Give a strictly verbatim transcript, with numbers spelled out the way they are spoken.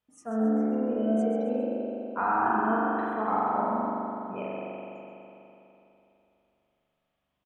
Sun and city are not far from here.